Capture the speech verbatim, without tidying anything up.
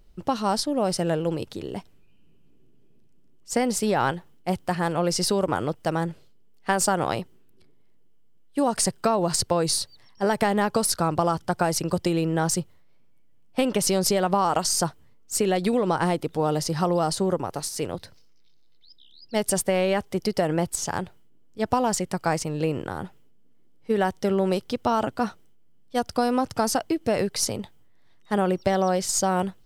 pahaa suloiselle Lumikille. Sen sijaan, että hän olisi surmannut tämän, hän sanoi, juokse kauas pois, äläkä enää koskaan palaa takaisin kotilinnaasi. Henkesi on siellä vaarassa, sillä julma äitipuolesi haluaa surmata sinut. Metsästäjä jätti tytön metsään ja palasi takaisin linnaan. Hylätty Lumikki Parka jatkoi matkansa ype yksin. Hän oli peloissaan